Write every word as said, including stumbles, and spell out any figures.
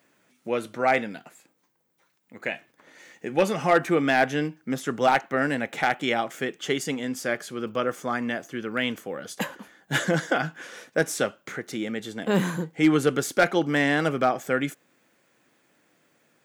was bright enough. Okay. It wasn't hard to imagine Mister Blackburn in a khaki outfit chasing insects with a butterfly net through the rainforest. That's a pretty image, isn't it? He was a bespectacled man of about thirty.